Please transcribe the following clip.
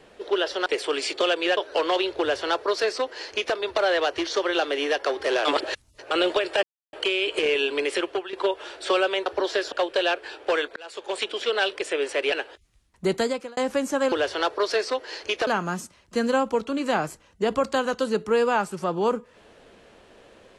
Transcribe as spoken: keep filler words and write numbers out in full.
Vinculación a que solicitó la medida o no vinculación a proceso y también para debatir sobre la medida cautelar. Dando en cuenta que el Ministerio Público solamente a proceso cautelar por el plazo constitucional que se vencería. Detalla que la defensa de vinculación a proceso y Lamas tendrá oportunidad de aportar datos de prueba a su favor